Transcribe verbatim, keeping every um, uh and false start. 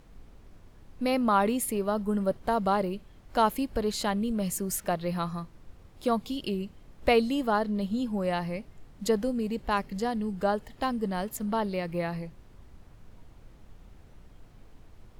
ਮੈਂ ਮਾੜੀ ਸੇਵਾ ਗੁਣਵੱਤਾ ਬਾਰੇ ਕਾਫ਼ੀ ਪਰੇਸ਼ਾਨੀ ਮਹਿਸੂਸ ਕਰ ਰਿਹਾ ਹਾਂ ਕਿਉਂਕਿ ਇਹ ਪਹਿਲੀ ਵਾਰ ਨਹੀਂ ਹੋਇਆ ਹੈ ਜਦੋਂ ਮੇਰੇ ਪੈਕੇਜਾਂ ਨੂੰ ਗ਼ਲਤ ਢੰਗ ਨਾਲ ਸੰਭਾਲਿਆ ਗਿਆ ਹੈ।